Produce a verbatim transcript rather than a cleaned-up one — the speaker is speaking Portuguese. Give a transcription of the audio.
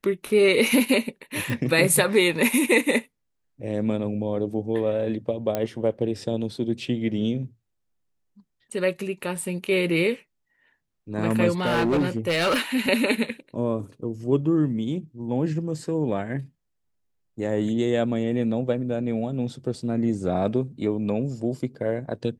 Porque vai saber, né? É, mano, uma hora eu vou rolar ali pra baixo, vai aparecer o anúncio do Tigrinho. Você vai clicar sem querer, vai Não, cair mas uma pra água na hoje, tela. ó, eu vou dormir longe do meu celular. E aí amanhã ele não vai me dar nenhum anúncio personalizado. E eu não vou ficar até